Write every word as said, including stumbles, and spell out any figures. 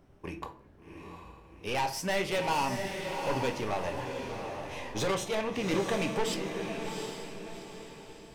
Jasné, že mám, odvetila Lena. S roztiahnutými rukami pos...